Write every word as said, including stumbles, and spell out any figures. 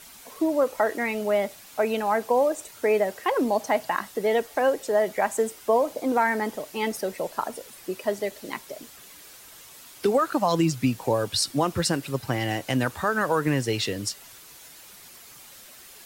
who we're partnering with, or, you know, our goal is to create a kind of multifaceted approach that addresses both environmental and social causes because they're connected. The work of all these B Corps, one percent for the Planet, and their partner organizations